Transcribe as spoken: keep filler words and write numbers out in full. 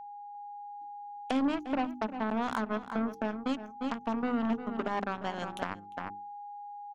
Ennis traspasado a Boston Celtics a cambio de una futura ronda de draft.